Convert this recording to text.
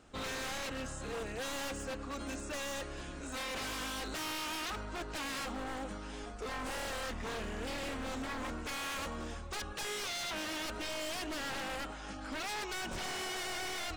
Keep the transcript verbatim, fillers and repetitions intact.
से खुद से जरा लापता हूँ, तुम्हें घर मिलूँ तो बता देना, खो न जाए